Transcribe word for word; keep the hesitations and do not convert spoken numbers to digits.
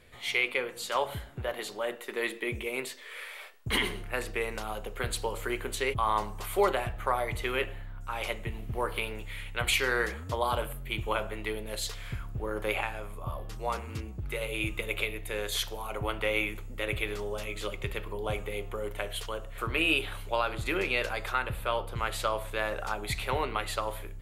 Sheiko itself that has led to those big gains has been uh, the principle of frequency. Um, before that, prior to it, I had been working, and I'm sure a lot of people have been doing this, where they have uh, one day dedicated to squat or one day dedicated to legs, like the typical leg day bro type split. For me, while I was doing it, I kind of felt to myself that I was killing myself